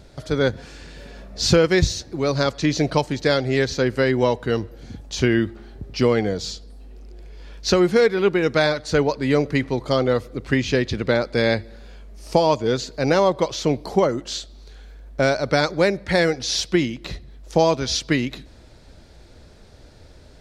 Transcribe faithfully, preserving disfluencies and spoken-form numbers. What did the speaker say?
After the service, we'll have teas and coffees down here, so very welcome to join us. So we've heard a little bit about uh, what the young people kind of appreciated about their fathers, and now I've got some quotes uh, about when parents speak, fathers speak,